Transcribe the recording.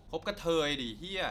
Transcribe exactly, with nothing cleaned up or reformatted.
คบกระเทยดิเฮีย